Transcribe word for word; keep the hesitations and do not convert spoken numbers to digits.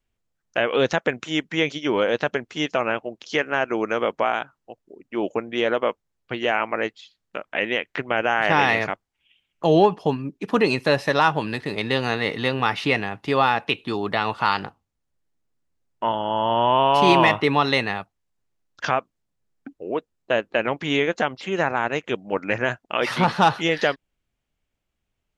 แต่เออถ้าเป็นพี่พี่ยังคิดอยู่ว่าเออถ้าเป็นพี่ตอนนั้นคงเครียดน่าดูนะแบบว่าโอ้โหอยู่คนเดียวแล้วแบบพยายามอะไรไอเนี้ยขึ้นมาได้อะใช่ครับ ไรเงี้ยครับโอ้ผมพูดถึงอินเตอร์เ l ลล่าผมนึกถึงไอ้เรื่องนั้นเลยเรื่องมาเชียนนะครับที่ว่าติดอยู่ดาวอังคารอะอ๋อที่แมทดิมอนเล่นนะครับ ครับโอ้แต่แต่น้องพีก็จำชื่อดาราได้เกือบหมดเลยนะเอาจริงๆพี่ยังจ